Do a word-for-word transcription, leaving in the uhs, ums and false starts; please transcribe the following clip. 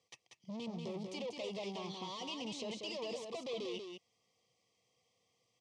ನಿಮ್ ದೊಡ್ತಿರೋ ಕೈಗಳನ್ನ ಹಾಗೆ ನಿಮ್ ಶರ್ಟಿಗೆ ಒರೆಸ್ಕೋಬೇಡಿ.